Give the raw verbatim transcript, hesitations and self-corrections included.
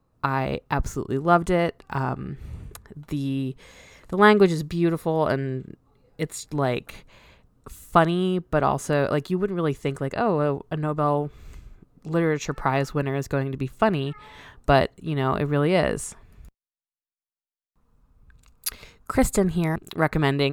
I absolutely loved it. Um, the the language is beautiful, and it's like funny, but also like you wouldn't really think like, oh, a, a Nobel Literature Prize winner is going to be funny, but you know, it really is. Kristen here recommending